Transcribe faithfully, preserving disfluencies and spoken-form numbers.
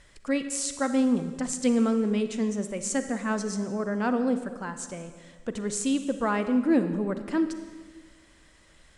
Great scrubbing and dusting among the matrons as they set their houses in order not only for class day, but to receive the bride and groom who were to come to